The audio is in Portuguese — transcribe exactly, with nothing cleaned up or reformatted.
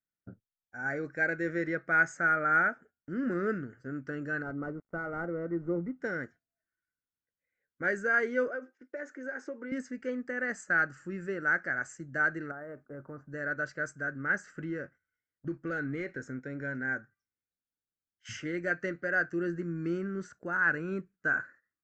Aí o cara deveria passar lá um ano, se eu não estou enganado, mas o salário era exorbitante. Mas aí eu, eu fui pesquisar sobre isso, fiquei interessado. Fui ver lá, cara, a cidade lá é, é considerada, acho que é a cidade mais fria do planeta, se eu não estou enganado. Chega a temperaturas de menos quarenta.